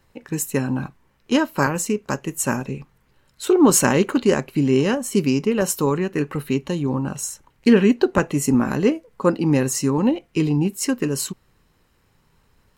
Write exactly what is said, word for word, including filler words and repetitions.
cristiana e a farsi battezzare. Sul mosaico di Aquileia si vede la storia del profeta Jonas, il rito battesimale con immersione e l'inizio della sua